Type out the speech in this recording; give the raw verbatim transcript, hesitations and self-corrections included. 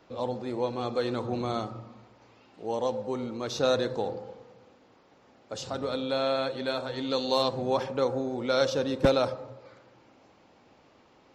الأرض وما بينهما ورب المشارق. أشهد أن لا إله إلا الله وحده لا شريك له